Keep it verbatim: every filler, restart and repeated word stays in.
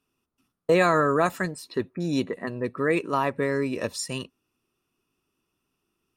They are a reference to Bede and the great library of Saint